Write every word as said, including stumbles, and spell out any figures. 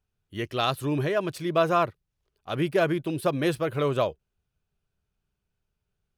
یہ class room ہے یا مچھلی بازار؟ ابھی کے ابھی تم سب میز پر کھڑے ہو جاؤ!